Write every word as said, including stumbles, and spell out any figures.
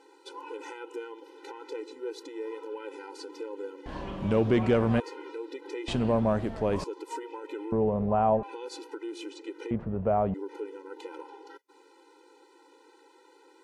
and have them contact U S D A and the White House and tell them no big government, no dictation of our marketplace, let the free market rule and allow us as producers to get paid for the value we're putting on our cattle.